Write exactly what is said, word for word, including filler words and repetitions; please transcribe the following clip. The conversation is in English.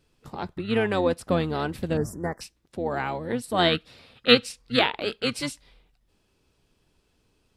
clock, but you don't know what's going on for those next four hours. Like, it's, yeah, it, it's just,